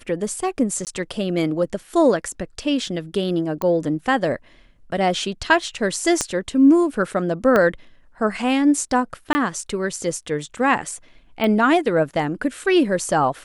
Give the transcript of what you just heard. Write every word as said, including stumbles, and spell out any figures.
After the second sister came in with the full expectation of gaining a golden feather, but as she touched her sister to move her from the bird, her hand stuck fast to her sister's dress, and neither of them could free herself.